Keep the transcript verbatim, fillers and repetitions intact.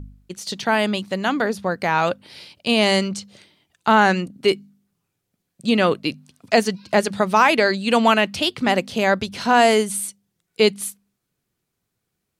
to try and make the numbers work out. And um, the, you know, as a as a provider, you don't want to take Medicare because it's